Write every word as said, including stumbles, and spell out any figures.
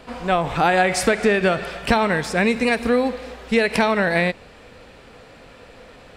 No, I, I expected uh, counters. Anything I threw, he had a counter. And